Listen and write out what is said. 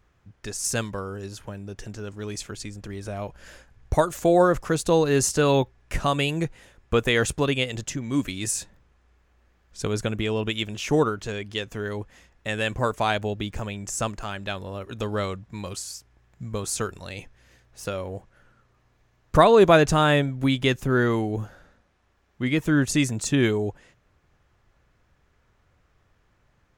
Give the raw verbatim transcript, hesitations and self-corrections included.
December is when the tentative release for season three is out. Part four of Crystal is still coming, but they are splitting it into two movies. So it's going to be a little bit even shorter to get through. And then part five will be coming sometime down the, the road, most most certainly. So probably by the time we get through we get through season two,